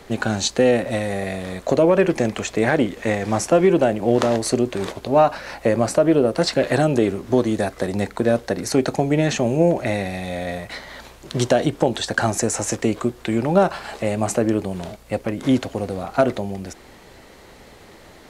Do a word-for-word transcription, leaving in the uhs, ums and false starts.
に関して、えー、こだわれる点としてやはり、えー、マスタービルダーにオーダーをするということは、えー、マスタービルダーたちが選んでいるボディであったりネックであったりそういったコンビネーションを、えー、ギターいっぽんとして完成させていくというのが、えー、マスタービルドのやっぱりいいところではあると思うんです。